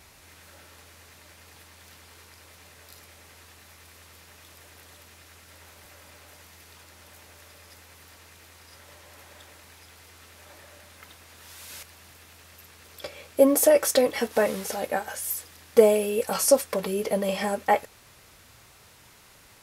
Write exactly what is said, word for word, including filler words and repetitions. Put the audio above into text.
Insects don't have bones like us. They are soft-bodied and they have ex